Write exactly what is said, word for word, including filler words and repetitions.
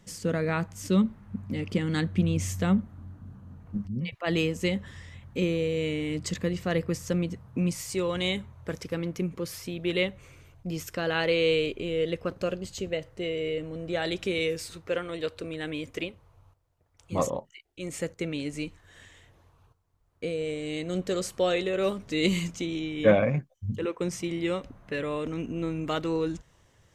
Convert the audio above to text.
questo ragazzo eh, che è un alpinista Mhm. nepalese e cerca di fare questa mi- missione praticamente impossibile di scalare eh, le quattordici vette mondiali che superano gli ottomila metri in Madò. sette, in sette mesi. E non te lo spoilerò, ti, ti- Ok. te lo consiglio, però non, non vado oltre.